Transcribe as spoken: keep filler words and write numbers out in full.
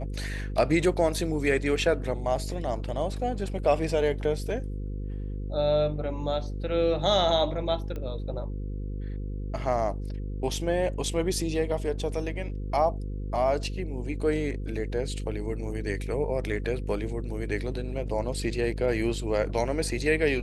अभी जो कौन सी मूवी आई थी वो शायद ब्रह्मास्त्र नाम था ना उसका, जिसमें काफी सारे एक्टर्स थे। ब्रह्मास्त्र, हाँ हाँ ब्रह्मास्त्र था उसका नाम। हाँ, उसमें उसमें भी सीजीआई काफी अच्छा था। लेकिन आप आज की मूवी, कोई लेटेस्ट हॉलीवुड मूवी देख लो और लेटेस्ट बॉलीवुड मूवी देख लो, जिनमें दोनों सीजीआई का यूज हुआ है, दोनों में सीजीआई का यूज